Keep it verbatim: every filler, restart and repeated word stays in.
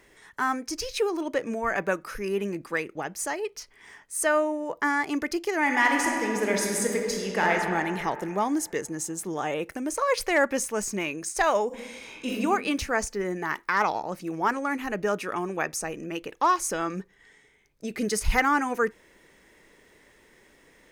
um, to teach you a little bit more about creating a great website. So uh, in particular, I'm adding some things that are specific to you guys running health and wellness businesses, like the massage therapist listening. So if you're interested in that at all, if you want to learn how to build your own website and make it awesome, you can just head on over